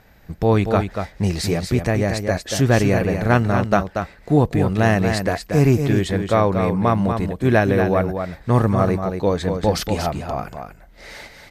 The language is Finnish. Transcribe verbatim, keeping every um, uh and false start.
Poika, Poika Nilsiän pitäjästä Syvärijärven rannalta, Kuopion läänistä erityisen kauniin mammutin yläleuan normaalikokoisen poskihampaan.